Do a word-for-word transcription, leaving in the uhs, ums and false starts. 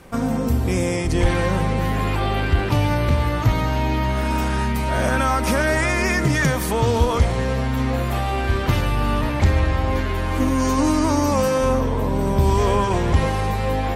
need you, and I came here for you.